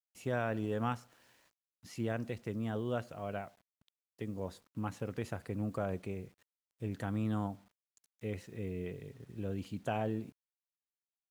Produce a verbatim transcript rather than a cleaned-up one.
y demás. Si antes tenía dudas, ahora tengo más certezas que nunca de que el camino es eh, lo digital